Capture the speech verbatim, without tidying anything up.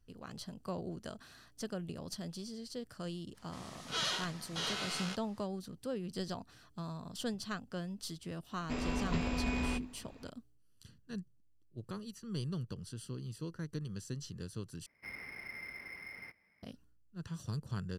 完成购物的这个流程，其实是可以呃满足这个行动购物族对于这种呃顺畅跟直觉化结账流程的需求的。那我刚一直没弄懂，是说你说在跟你们申请的时候只那他还款的